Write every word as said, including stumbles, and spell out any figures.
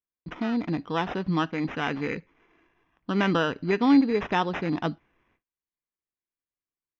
maintain an aggressive marketing strategy. Remember, you're going to be establishing a